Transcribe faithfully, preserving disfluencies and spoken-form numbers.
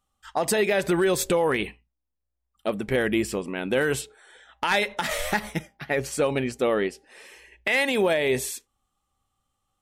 I'll tell you guys the real story of the Paradisos, man. There's, I, I have so many stories. Anyways,